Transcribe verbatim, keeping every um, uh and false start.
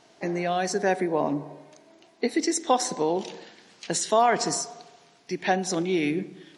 in the eyes of everyone. If it is possible, as far as it depends on you,